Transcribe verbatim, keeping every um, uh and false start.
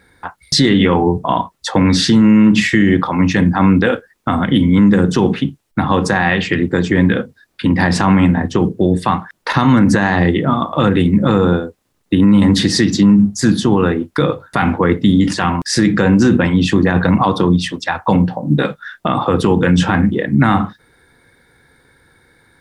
借由呃重新去 commission 他们的呃影音的作品，然后在雪梨歌剧院的平台上面来做播放。他们在呃二零二零年其实已经制作了一个返回第一章，是跟日本艺术家跟澳洲艺术家共同的呃合作跟串联。那